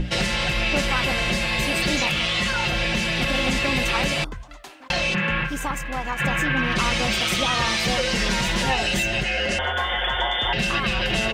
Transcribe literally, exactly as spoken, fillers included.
Poor Father, you see that que le comentario. Quizás puedas decirme algo especial acerca de los tres.